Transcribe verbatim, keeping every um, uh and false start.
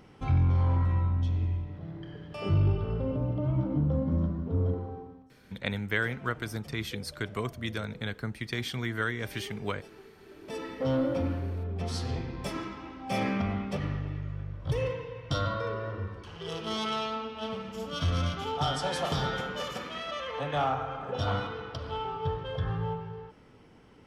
And invariant representations could both be done in a computationally very efficient way. And uh